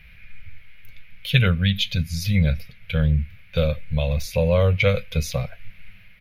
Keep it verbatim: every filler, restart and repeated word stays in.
Kidder reached its zenith during the Malayalarja Desai.